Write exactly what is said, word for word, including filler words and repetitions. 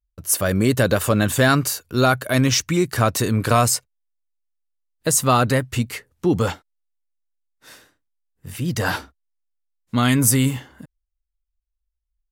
Zwei Meter davon entfernt lag eine Spielkarte im Gras. Es war der Pik Bube. Wieder. Meinen Sie,